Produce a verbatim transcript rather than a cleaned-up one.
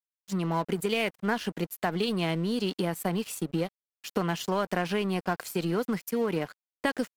по-прежнему определяет наше представление о мире и о самих себе, что нашло отражение как в серьезных теориях, так и в